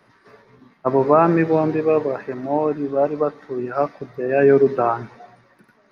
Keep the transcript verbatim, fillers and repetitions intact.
abo bami bombi b'abahemori bari batuye hakurya ya yorudani.